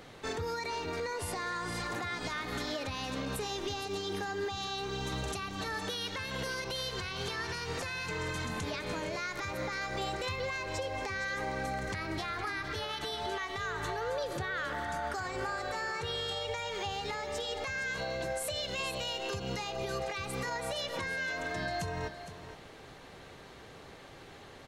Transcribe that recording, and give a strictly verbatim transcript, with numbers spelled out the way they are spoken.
Pure non so, vado a Firenze, vieni con me. Certo che vengo di meglio non c'è. Via con la Vespa a vedere la città. Andiamo a piedi, ma no, non mi va. Col motorino in velocità si vede tutto e più presto si fa.